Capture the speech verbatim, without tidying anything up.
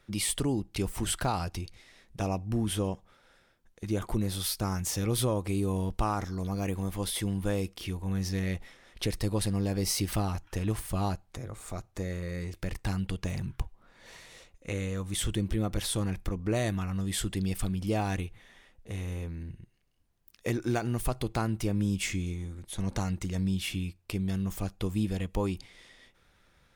distrutti, offuscati dall'abuso di alcune sostanze. Lo so che io parlo magari come fossi un vecchio, come se certe cose non le avessi fatte. Le ho fatte, le ho fatte per tanto tempo e ho vissuto in prima persona il problema, l'hanno vissuto i miei familiari e, e l'hanno fatto tanti amici. Sono tanti gli amici che mi hanno fatto vivere poi